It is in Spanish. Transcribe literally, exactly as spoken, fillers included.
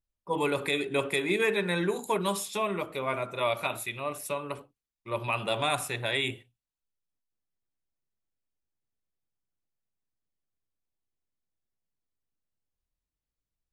Como los que, los que viven en el lujo no son los que van a trabajar, sino son los, los mandamases ahí.